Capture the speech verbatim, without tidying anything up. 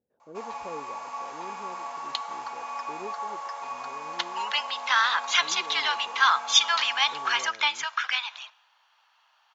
Let me just tell you guys, so anyone who hasn't produced music, it is like 오백 미터 앞 삼십 킬로미터 신호 위반 과속 단속 구간입니다.